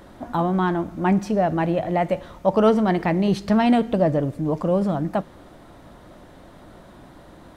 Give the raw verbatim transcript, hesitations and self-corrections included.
అవమానం మంచిగా మరి లేకపోతే ఒకరోజు మనకు అన్నీ ఇష్టమైనట్టుగా జరుగుతుంది, ఒకరోజు అంత